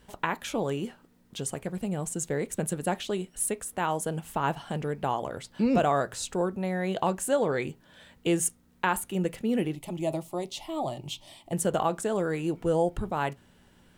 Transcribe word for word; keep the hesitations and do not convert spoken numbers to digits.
actually, just like everything else, is very expensive. It's actually six thousand five hundred dollars. Mm. But our extraordinary auxiliary is asking the community to come together for a challenge. And so the auxiliary will provide